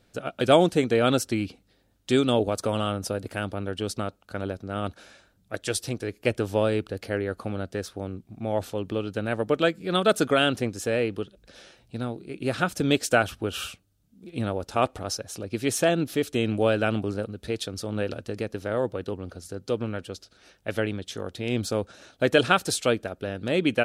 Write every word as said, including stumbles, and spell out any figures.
I don't think they honestly do know what's going on inside the camp, and they're just not kind of letting it on. I just think they get the vibe that Kerry are coming at this one more full-blooded than ever. But, like, you know, that's a grand thing to say. But, you know, you have to mix that with, you know, a thought process. Like, if you send fifteen wild animals out on the pitch on Sunday, like, they'll get devoured by Dublin, because the Dublin are just a very mature team. So, like, they'll have to strike that blend. Maybe that